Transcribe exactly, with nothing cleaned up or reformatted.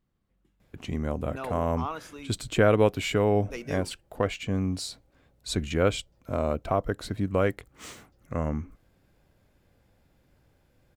at gmail dot com. No, honestly, just to chat about the show, ask questions, suggest uh, topics if you'd like. Um,